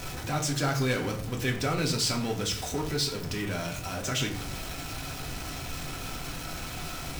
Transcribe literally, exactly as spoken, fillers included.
That's exactly it. What, what they've done is assemble this corpus of data. Uh, it's actually